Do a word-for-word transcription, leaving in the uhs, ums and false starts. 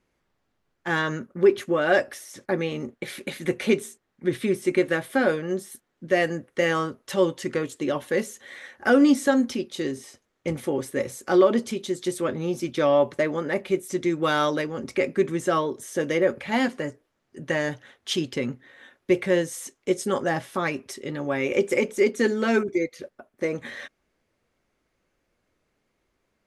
um, which works. I mean, if, if the kids refuse to give their phones, then they're told to go to the office. Only some teachers enforce this. A lot of teachers just want an easy job. They want their kids to do well. They want to get good results. So they don't care if they're, they're cheating, because it's not their fight in a way. It's, it's, it's a loaded thing.